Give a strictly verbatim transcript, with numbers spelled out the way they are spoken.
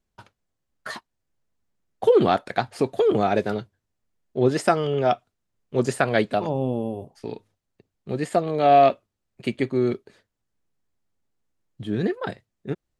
か、コンはあったかそう、コンはあれだな。おじさんが、おじさんがいたな。おー。そう。おじさんが、結局、じゅうねんまえん